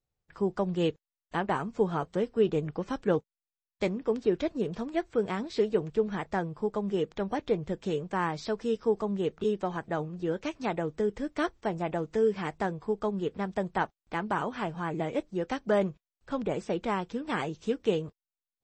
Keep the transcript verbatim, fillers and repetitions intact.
khu công nghiệp, bảo đảm phù hợp với quy định của pháp luật. Tỉnh cũng chịu trách nhiệm thống nhất phương án sử dụng chung hạ tầng khu công nghiệp trong quá trình thực hiện và sau khi khu công nghiệp đi vào hoạt động giữa các nhà đầu tư thứ cấp và nhà đầu tư hạ tầng khu công nghiệp Nam Tân Tập, đảm bảo hài hòa lợi ích giữa các bên, không để xảy ra khiếu nại, khiếu kiện.